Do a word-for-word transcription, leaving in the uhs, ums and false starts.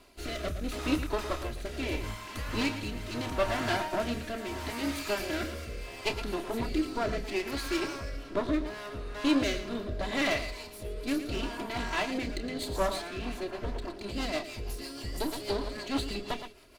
से अपनी स्पीड को पकड़ सके, लेकिन इन्हें बनाना और इनका मेंटेनेंस करना एक लोकोमोटिव वाले ट्रेनों से बहुत ही महंगा होता है, क्योंकि इन्हें हाई मेंटेनेंस कॉस्ट की जरूरत होती है। दोस्तों, जो स्लीपर